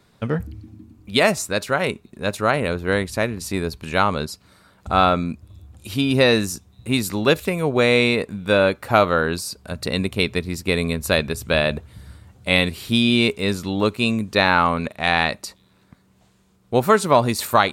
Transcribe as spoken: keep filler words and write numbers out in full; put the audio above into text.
Remember? Yes, that's right. That's right. I was very excited to see those pajamas. Um, he has he's lifting away the covers uh, to indicate that he's getting inside this bed, and he is looking down at. Well, first of all, he's frightened.